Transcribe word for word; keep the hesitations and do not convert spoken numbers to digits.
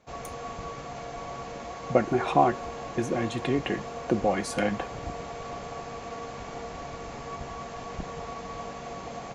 "But my heart is agitated," the boy said.